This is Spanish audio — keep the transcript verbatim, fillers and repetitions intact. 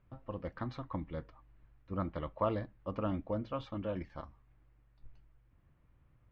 por descansos completos, durante los cuales otros encuentros son realizados.